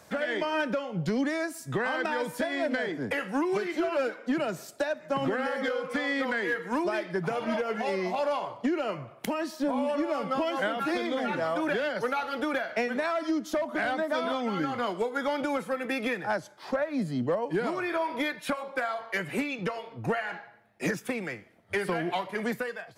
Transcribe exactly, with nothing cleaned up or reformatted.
Draymond don't do this. Grab your teammate. If Rudy, you done, you done stepped on grab the your teammate. If Rudy, like the W W E. Hold on. You done punched him. You done punched your teammate. Now. Yes. We're not gonna do that. And now you choking the nigga out. No, no, no. What we're gonna do is from the beginning. That's crazy, bro. Yeah. Rudy don't get choked out if he don't grab his teammate. Is so, that, or can we say that?